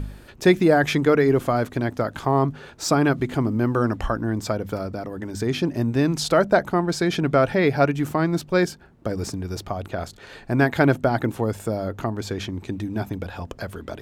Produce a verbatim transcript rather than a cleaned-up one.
Take the action. Go to eight oh five connect dot com, sign up, become a member and a partner inside of uh, that organization, and then start that conversation about, hey, how did you find this place? By listening to this podcast. And that kind of back and forth uh, conversation can do nothing but help everybody.